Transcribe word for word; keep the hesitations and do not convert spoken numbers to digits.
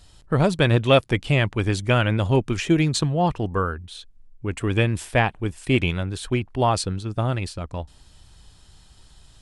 Her husband had left the camp with his gun in the hope of shooting some wattle birds, which were then fat with feeding on the sweet blossoms of the honeysuckle.